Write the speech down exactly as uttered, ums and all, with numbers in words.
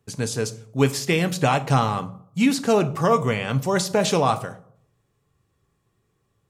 businesses with Stamps dot com. Use code PROGRAM for a special offer.